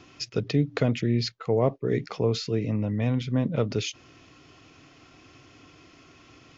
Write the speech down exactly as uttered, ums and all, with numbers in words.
The two countries cooperate closely in the management of the strait.